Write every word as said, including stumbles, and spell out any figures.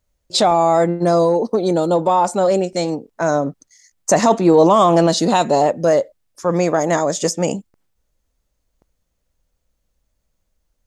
H R, no, you know, no boss, no anything um, to help you along unless you have that. But for me right now, it's just me.